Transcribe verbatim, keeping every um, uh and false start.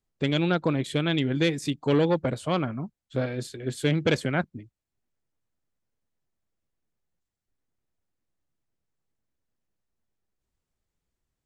tengan una conexión a nivel de psicólogo-persona, ¿no? O sea, es, eso es impresionante.